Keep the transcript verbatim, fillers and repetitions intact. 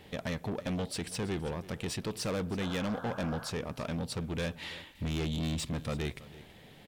a jakou emoci chce vyvolat, tak jestli to celé bude jenom o emoci a ta emoce bude my jedí, jsme tady,